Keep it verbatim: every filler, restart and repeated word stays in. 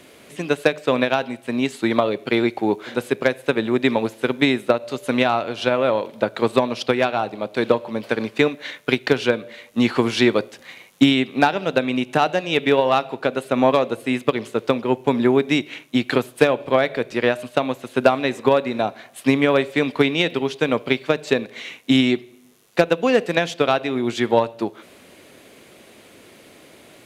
Mislim da seksualne radnice nisu imale priliku da se predstave ljudima u Srbiji, zato sam ja želeo da kroz ono što ja radim, a to je dokumentarni film, prikažem njihov život. I naravno da mi ni tada nije bilo lako kada sam morao da se izborim sa tom grupom ljudi i kroz ceo projekat, jer ja sam samo sa sedamnaest godina snimio ovaj film koji nije društveno prihvaćen. I kada budete nešto radili u životu,